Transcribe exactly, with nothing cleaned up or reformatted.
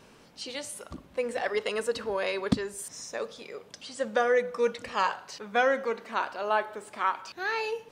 She just thinks everything is a toy, which is so cute. She's a very good cat. A very good cat. I like this cat. Hi.